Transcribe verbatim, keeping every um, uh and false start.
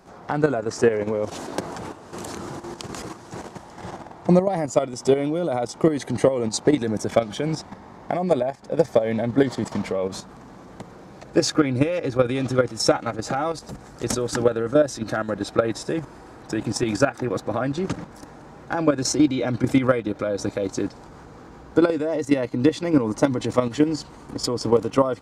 and the leather steering wheel. On the right hand side of the steering wheel it has cruise control and speed limiter functions, and on the left are the phone and Bluetooth controls. This screen here is where the integrated sat-nav is housed. It's also where the reversing camera displays to, so you can see exactly what's behind you, and where the C D M P three radio player is located. Below there is the air conditioning and all the temperature functions. It's also where the drive